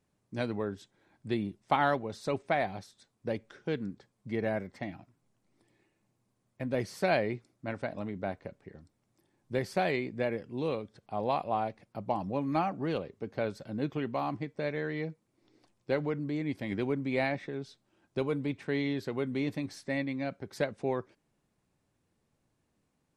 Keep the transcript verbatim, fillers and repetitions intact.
In other words, the fire was so fast they couldn't get out of town. And they say, matter of fact, let me back up here. They say that it looked a lot like a bomb. Well, not really, because a nuclear bomb hit that area, there wouldn't be anything. There wouldn't be ashes. There wouldn't be trees. There wouldn't be anything standing up except for